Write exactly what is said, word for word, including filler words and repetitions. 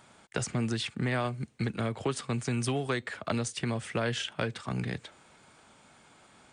dass man sich mehr mit einer größeren Sensorik an das Thema Fleisch halt rangeht.